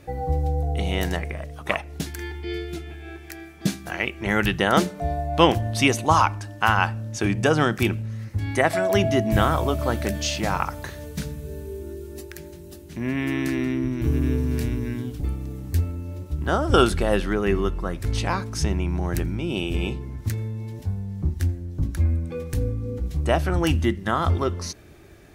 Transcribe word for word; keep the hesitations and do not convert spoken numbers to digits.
And that guy. Okay. Alright, narrowed it down. Boom. See, it's locked. Ah, so he doesn't repeat them. Definitely did not look like a jock. Mm, none of those guys really look like jocks anymore to me. Definitely did not look...